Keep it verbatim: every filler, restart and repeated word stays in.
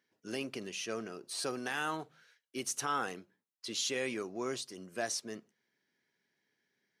Link in the show notes. So now it's time to share your worst investment